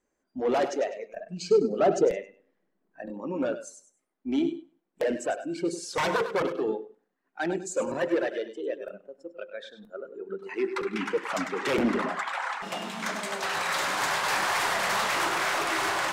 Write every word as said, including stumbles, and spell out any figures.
मोलाचे आहेत, अतिशय मोलाचे आहेत. आणि म्हणूनच मी त्यांचा अतिशय स्वागत करतो आणि संभाजीराजांच्या या ग्रंथाचं प्रकाशन झालं एवढं जाहीर करून इथे थांबतो. जय हिंद.